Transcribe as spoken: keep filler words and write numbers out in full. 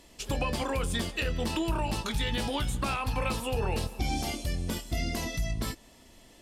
чтобы бросить эту дуру где-нибудь на амбразуру.